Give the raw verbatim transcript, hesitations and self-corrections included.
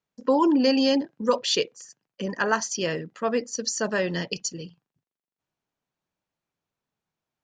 He was born Lilian Ropschitz in Alassio, province of Savona, Italy.